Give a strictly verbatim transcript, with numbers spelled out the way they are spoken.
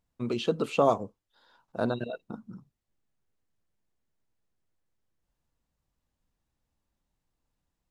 بيشد في شعره. انا